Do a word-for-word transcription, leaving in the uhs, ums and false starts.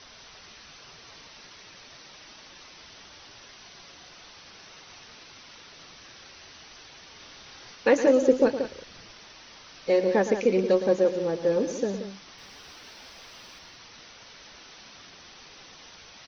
Mas se você... É, no caso, você queria então fazer alguma dança?